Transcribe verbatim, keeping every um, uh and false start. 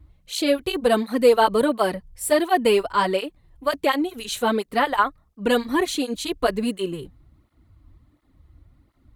शेवटी ब्रह्मदेवाबरोबर सर्व देव आले व त्यांनी विश्वामित्राला ब्रह्मर्षींची पदवी दिली.